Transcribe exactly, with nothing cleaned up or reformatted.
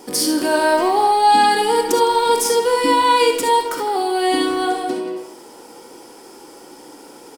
夏が終わるとつぶやいた声は